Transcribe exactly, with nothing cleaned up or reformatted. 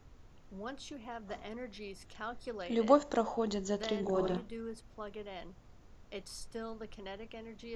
Любовь проходит за три года.